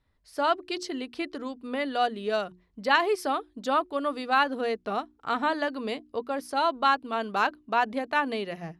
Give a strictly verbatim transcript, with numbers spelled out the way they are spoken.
सब किछु लिखित रूपमे लऽ लिअ जाहिसँ जँ कोनो विवाद होय तँ अहाँ लगमे ओकर सब बात मानबाक बाध्यता नहि रहय।